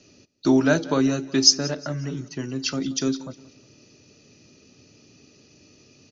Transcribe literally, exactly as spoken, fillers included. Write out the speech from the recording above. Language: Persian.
دولت باید بستر امن اینترنت را ایجاد کند.